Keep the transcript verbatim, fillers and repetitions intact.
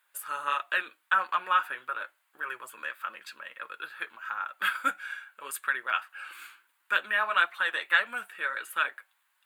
Haha, and um, I'm laughing, but it really wasn't that funny to me. It, it hurt my heart. It was pretty rough. But now when I play that game with her, it's like,